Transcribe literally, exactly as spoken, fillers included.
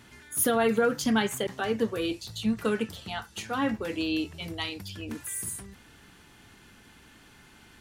So I wrote to him, I said, by the way, did you go to Camp Tri-Woody in nineteen